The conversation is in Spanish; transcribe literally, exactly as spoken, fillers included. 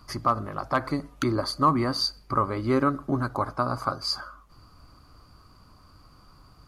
participado en el ataque y las novias proveyeron una coartada falsa.